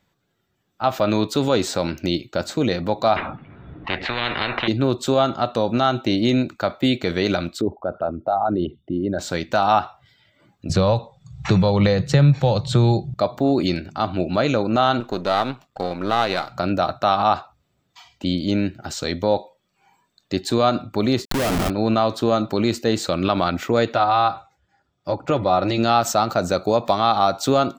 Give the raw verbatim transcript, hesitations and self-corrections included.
afanu chu voisom ni ka chule boka ti chuan an thi nu chuan atop nan ti in kapi ke veilam chu ka tan ta ani ti in a soita a jok tubole chempo chu kapu in a mu mai lo nan kudam komlaya kanda ta a ti in a soibok ti chuan police chuan an u naw chuan police station laman hruai ta a October ninga sangkha zakwa panga a chuan